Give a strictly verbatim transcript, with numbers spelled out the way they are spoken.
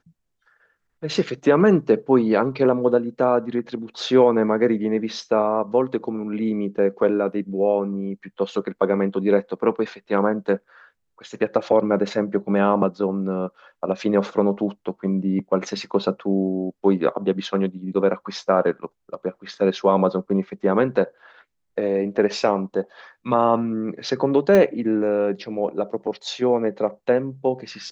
Eh sì, effettivamente poi anche la modalità di retribuzione magari viene vista a volte come un limite, quella dei buoni piuttosto che il pagamento diretto, però poi effettivamente queste piattaforme, ad esempio come Amazon, eh, alla fine offrono tutto, quindi qualsiasi cosa tu poi abbia bisogno di, di dover acquistare, lo- la puoi acquistare su Amazon, quindi effettivamente è interessante. Ma mh, secondo te il, diciamo, la proporzione tra tempo che si